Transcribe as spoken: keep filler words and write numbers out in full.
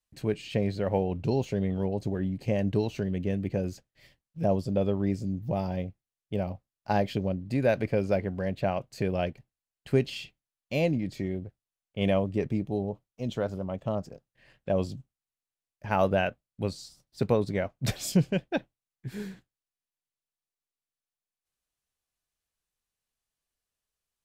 Twitch changed their whole dual streaming rule to where you can dual stream again, because that was another reason why, you know, I actually wanted to do that, because I could branch out to like Twitch and YouTube, you know, get people interested in my content. That was how that was supposed to go.